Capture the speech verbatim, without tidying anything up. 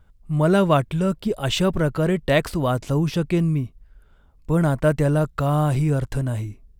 मला वाटलं की अशा प्रकारे टॅक्स वाचवू शकेन मी, पण आता त्याला काही अर्थ नाही.